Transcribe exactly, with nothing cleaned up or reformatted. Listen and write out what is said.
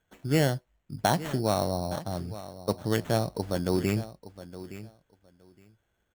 Yeah, back to our um operator overloading.